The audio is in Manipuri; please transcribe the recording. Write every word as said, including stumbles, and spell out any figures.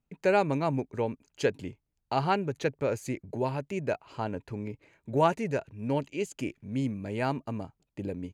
ꯇꯔꯥꯃꯉꯥꯃꯨꯛ ꯔꯣꯝ ꯆꯠꯂꯤ꯫ ꯑꯍꯥꯟꯕ ꯆꯠꯄ ꯑꯁꯤ ꯒꯨꯋꯥꯍꯥꯇꯤꯗ ꯍꯥꯟꯅ ꯊꯨꯡꯉꯤ꯫ ꯒꯨꯋꯥꯍꯥꯇꯤꯗ ꯅꯣꯔꯊ ꯏꯁꯀꯤ ꯃꯤ ꯃꯌꯥꯝ ꯑꯃ ꯇꯤꯜꯂꯝꯃꯤ꯫